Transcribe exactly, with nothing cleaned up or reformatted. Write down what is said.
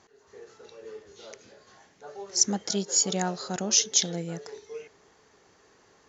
смотреть сериал хороший человек